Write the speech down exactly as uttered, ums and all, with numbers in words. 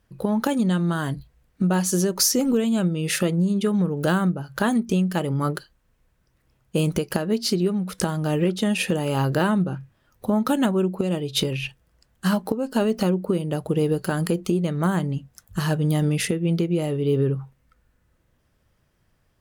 Kwonka nyine amaani mbaasize kusingura enyamaishwa nyingi omu rugamba kandi tinkaremwaga. Ente kabi ekiri omu kutangarira eki enshura yagamba kwonka nabwe erikwerarekyerera ahakuba ekaba etarikwenda kureebeka nk'etiine maani aha binyamaishwa ebindi ebyaba birebireho.